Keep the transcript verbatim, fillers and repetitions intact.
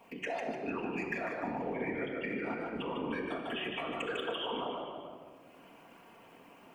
La única muy divertida donde participan tres personas.